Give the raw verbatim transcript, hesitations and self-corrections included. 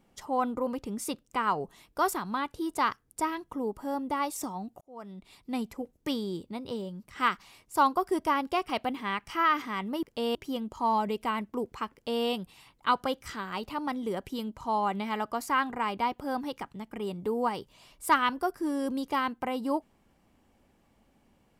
ชนรวมไปถึงศิษย์เก่าก็สามารถที่จะจ้างครูเพิ่มได้สองคนในทุกปีนั่นเองค่ะสองก็คือการแก้ไขปัญหาค่าอาหารไม่เพียงพอโดยการปลูกผักเองเอาไปขายถ้ามันเหลือเพียงพอนะคะแล้วก็สร้างรายได้เพิ่มให้กับนักเรียนด้วยสามก็คือมีการประยุกต์